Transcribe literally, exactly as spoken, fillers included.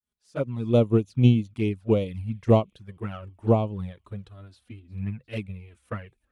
Suddenly Leverett's knees gave way, and he dropped to the ground, grovelling at Quintana's feet in an agony of fright.